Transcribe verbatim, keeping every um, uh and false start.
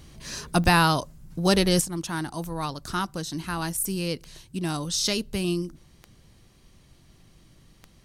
about what it is that I'm trying to overall accomplish and how I see it, you know, shaping